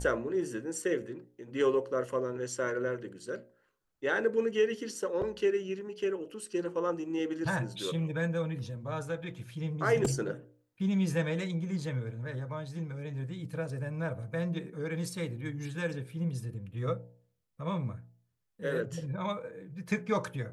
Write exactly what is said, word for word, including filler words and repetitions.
Sen bunu izledin, sevdin. Diyaloglar falan vesaireler de güzel. Yani bunu gerekirse on kere, yirmi kere, otuz kere falan Ha, dinleyebilirsiniz diyor. şimdi ben de onu diyeceğim. Bazıları diyor ki film izlemeyle, Aynısını. film izlemeyle İngilizce mi öğrenir veya yabancı dil mi öğrenir diye itiraz edenler var. Ben de öğrenilseydi diyor yüzlerce film izledim diyor. Tamam mı? Ee, Evet. ama bir tık yok diyor.